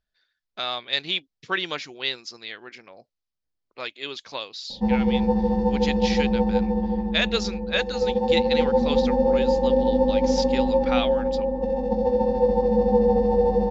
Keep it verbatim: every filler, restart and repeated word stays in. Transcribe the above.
Um, and he pretty much wins in the original. Like, it was close, you know what I mean? Which it shouldn't have been. Ed doesn't Ed doesn't get anywhere close to Roy's level of like skill and power, and so